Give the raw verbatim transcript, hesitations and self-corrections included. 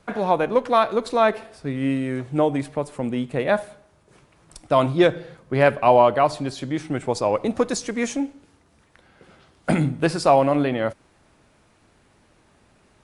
example how that look like, looks like. So you know these plots from the E K F. Down here we have our Gaussian distribution, which was our input distribution. This is our nonlinear